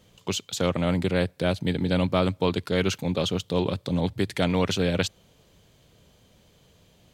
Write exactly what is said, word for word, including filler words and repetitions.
kun seuraan joidenkin reittejä, että miten on päätön politiikka ja eduskunta-asuista ollut, että on ollut pitkään nuorisojärjestö.